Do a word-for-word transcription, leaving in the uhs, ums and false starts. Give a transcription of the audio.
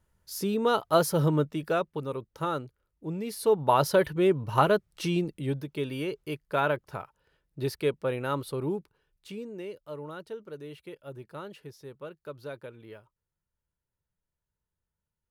सीमा असहमति का पुनरुत्थान उन्नीस सौ बासठ में भारत चीन युद्ध के लिए एक कारक था, जिसके परिणामस्वरूप चीन ने अरुणाचल प्रदेश के अधिकांश हिस्से पर कब्जा कर लिया।